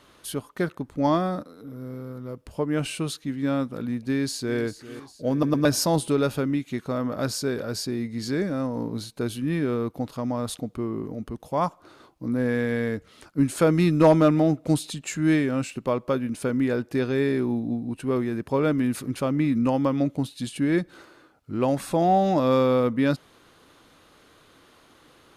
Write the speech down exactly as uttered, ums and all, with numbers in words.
Sur quelques points, euh, la première chose qui vient à l'idée, c'est on a un sens de la famille qui est quand même assez, assez aiguisé hein, aux États-Unis, euh, contrairement à ce qu'on peut, on peut croire. On est une famille normalement constituée, hein, je ne te parle pas d'une famille altérée où, où, tu vois, où il y a des problèmes, mais une, une famille normalement constituée. L'enfant, euh, bien